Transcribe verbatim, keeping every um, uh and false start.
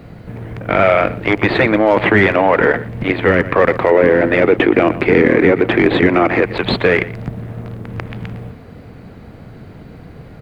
Uh, he'd be seeing them all three in order. He's very protocolaire, and the other two don't care. The other two, you see, are not heads of state.